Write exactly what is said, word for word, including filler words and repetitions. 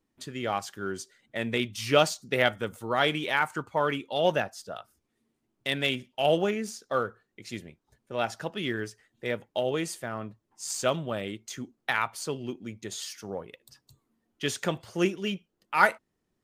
to the Oscars, and they just they have the variety after party, all that stuff, and they always, or excuse me, for the last couple of years, they have always found some way to absolutely destroy it, just completely. I